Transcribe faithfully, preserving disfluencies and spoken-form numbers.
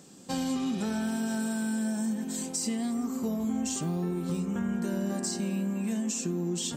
鲜红手印的情缘书上，